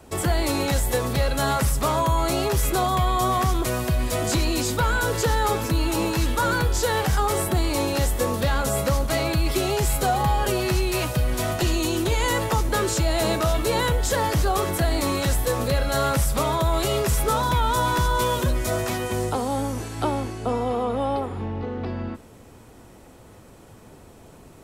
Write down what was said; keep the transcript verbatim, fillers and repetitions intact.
Jestem wierna swoim snom. Dziś walczę o dni, walczę o sny. Jestem gwiazdą tej historii i nie poddam się, bo wiem, czego chcę. Jestem wierna swoim snom. O, o, o.